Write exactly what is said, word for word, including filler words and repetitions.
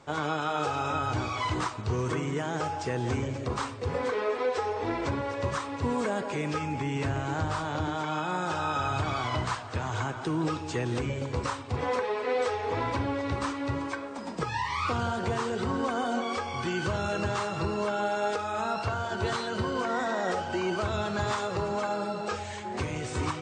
गोरिया चली उड़ा के निंदिया, कहाँ तू चली। पागल हुआ दीवाना हुआ, पागल हुआ दीवाना हुआ।